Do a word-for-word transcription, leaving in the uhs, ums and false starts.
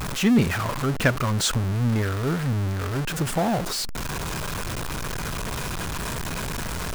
Jimmy, however, kept on swimming nearer and nearer to the falls.